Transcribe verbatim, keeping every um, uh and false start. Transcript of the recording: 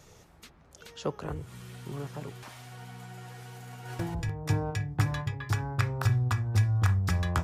شكرا منى فاروق.